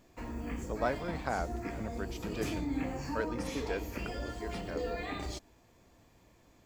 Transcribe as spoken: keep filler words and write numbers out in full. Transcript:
The library had the unabridged edition, or at least they did a couple of years ago.